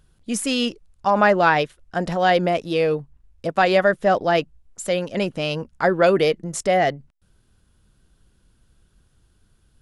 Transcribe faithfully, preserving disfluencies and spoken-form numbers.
You see, all my life, until I met you, if I ever felt like saying anything, I wrote it instead.